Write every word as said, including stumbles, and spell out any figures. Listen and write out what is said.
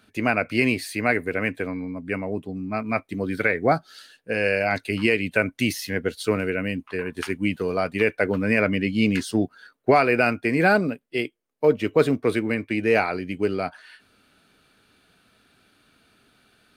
settimana pienissima, che veramente non, non abbiamo avuto un, un attimo di tregua. Eh, anche ieri tantissime persone veramente avete seguito la diretta con Daniela Medeghini su Quale Dante in Iran, e oggi è quasi un proseguimento ideale di quella